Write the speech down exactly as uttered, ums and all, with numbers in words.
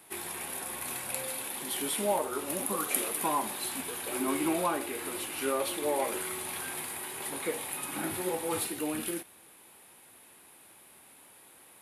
It's just water. It won't hurt you, I promise. I know you don't like it, but it's just water. Okay, time for little boys to go into it.